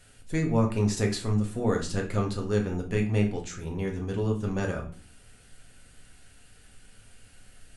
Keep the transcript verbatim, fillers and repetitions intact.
Three walking sticks from the forest had come to live in the big maple tree near the middle of the meadow.